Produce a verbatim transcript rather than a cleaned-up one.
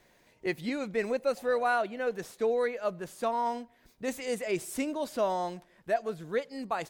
If you have been with us for a while, you know the story of the song. This is a single song that was written by